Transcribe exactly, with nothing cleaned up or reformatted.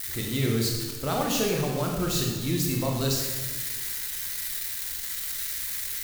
could use. But I want to show you how one person used the above list